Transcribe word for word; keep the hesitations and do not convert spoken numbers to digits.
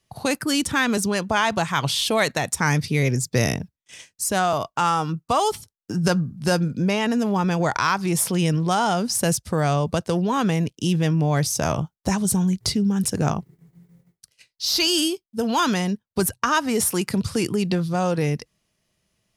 quickly time has went by, but how short that time period has been. So um, both the the man and the woman were obviously in love, says Perot, but the woman even more so. That was only two months ago. She, the woman, was obviously completely devoted